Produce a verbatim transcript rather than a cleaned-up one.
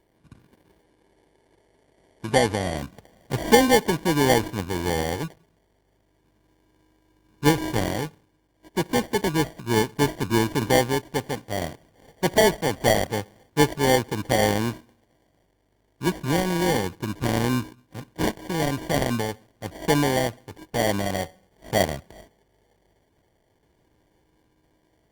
It goes on. A single configuration of the world, this says, statistical distribu- distributions over its different parts. Suppose, for example, this world contains, this one world contains an extra ensemble of similar experimental settings.